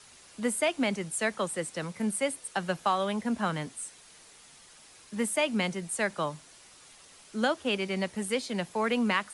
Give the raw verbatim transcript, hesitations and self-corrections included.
The segmented circle system consists of the following components. The segmented circle, located in a position affording maximum